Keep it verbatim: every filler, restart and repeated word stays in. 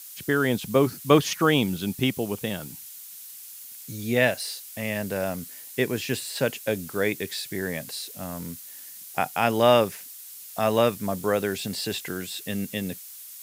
experience both both streams and people within. Yes, and um, it was just such a great experience. Um, I, I love I love my brothers and sisters in in the